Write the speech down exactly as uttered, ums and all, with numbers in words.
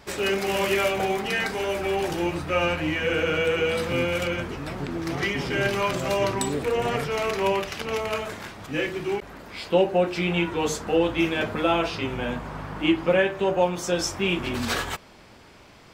Moja u njegovu uzdarjeveć, više na zoru straža noćna, nek du... Što počini, Gospodine, plaši me, i pred Tobom se stidim.